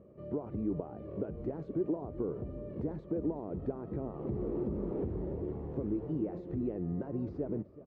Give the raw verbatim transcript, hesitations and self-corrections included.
Brought to you by the Daspit Law Firm, daspit law dot com. From the E S P N ninety-seven